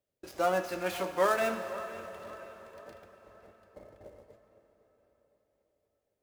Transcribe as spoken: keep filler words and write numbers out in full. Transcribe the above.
It's done its initial burn-in.